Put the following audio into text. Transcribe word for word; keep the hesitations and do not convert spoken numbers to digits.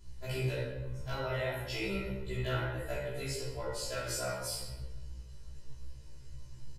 Lucky the L I F gene do not effectively support stem cells.